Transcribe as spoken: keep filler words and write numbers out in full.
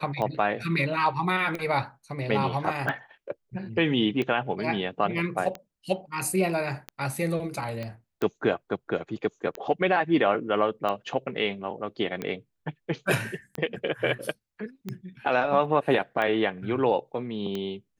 เขมรพอไปเขมรลาวพม่ามีป่ะเขมรไม่มีครับ ลาวพม่าอืมไม่มีพี่คณะผมไม่งั้นมีอะตอนผมไป งั้นครบครบอาเซียนแล้วนะอาเซียนร่วมใจเลยเกือบเกือบเกือบเกือบพี่เกือบเกือบครบไม่ได้พี่เดี๋ยวเดี๋ยวเราเราชกกันเองเราเราเกลี่ยกันเองแล้วก็พอขยับไปอย่างยุโรปก็มี